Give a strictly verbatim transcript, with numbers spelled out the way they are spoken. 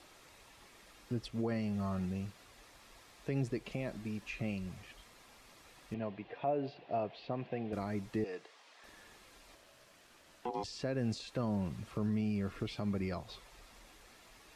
that's weighing on me. Things that can't be changed. You know, because of something that I did. Set in stone for me or for somebody else.